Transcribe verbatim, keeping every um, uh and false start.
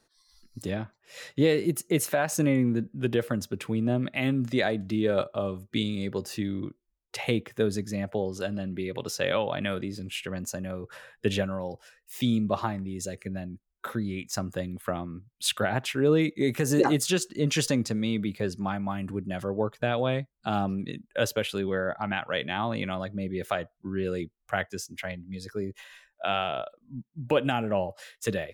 Yeah. Yeah. It's, it's fascinating the, the difference between them and the idea of being able to take those examples and then be able to say, oh, I know these instruments. I know the general theme behind these. I can then create something from scratch, really, because it, yeah. it's just interesting to me because my mind would never work that way. Um, it, especially where I'm at right now, you know, like maybe if I really practiced and trained musically, uh, but not at all today.